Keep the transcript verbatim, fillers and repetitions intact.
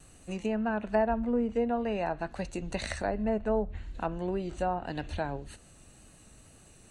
Ni di ymarfer am flwyddyn o leiaf ac wedyn dechrau meddwl am lwyddo yn y prawf.